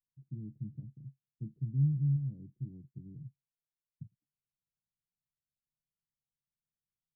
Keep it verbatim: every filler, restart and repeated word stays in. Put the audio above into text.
The fuel compressor is conveniently narrowed towards the rear.